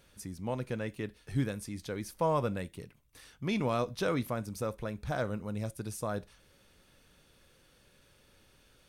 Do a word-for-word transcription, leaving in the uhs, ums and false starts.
sees Monica naked, who then sees Joey's father naked. Meanwhile, Joey finds himself playing parent when he has to decide